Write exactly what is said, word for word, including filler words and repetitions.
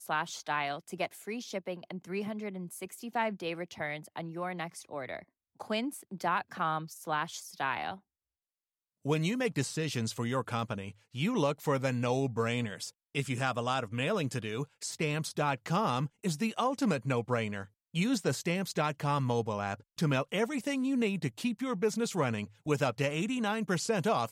slash style to get free shipping and three sixty-five day returns on your next order. Quince.com slash style. When you make decisions for your company, you look for the no-brainers. If you have a lot of mailing to do, Stamps dot com is the ultimate no-brainer. Use the Stamps dot com mobile app to mail everything you need to keep your business running with up to eighty-nine percent off